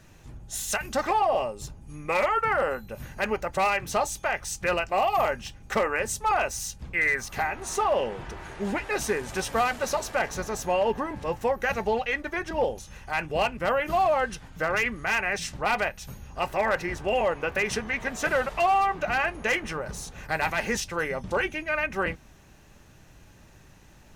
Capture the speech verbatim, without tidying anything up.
Santa Claus murdered! And with the prime suspect still at large, Christmas is cancelled! Witnesses describe the suspects as a small group of forgettable individuals, and one very large, very mannish rabbit. Authorities warn that they should be considered armed and dangerous, and have a history of breaking and entering